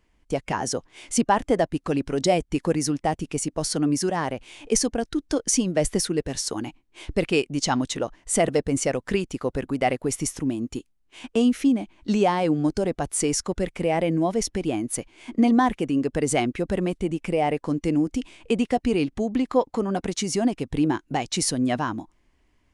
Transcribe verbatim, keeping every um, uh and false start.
A caso. Si parte da piccoli progetti con risultati che si possono misurare e soprattutto si investe sulle persone. Perché, diciamocelo, serve pensiero critico per guidare questi strumenti. E infine, l'I A è un motore pazzesco per creare nuove esperienze. Nel marketing, per esempio, permette di creare contenuti e di capire il pubblico con una precisione che prima, beh, ci sognavamo.